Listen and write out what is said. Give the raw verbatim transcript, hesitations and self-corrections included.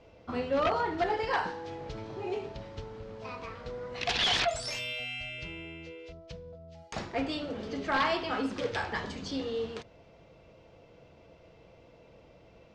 Melon, mana tengok? I think kita try tengok is good tak nak cuci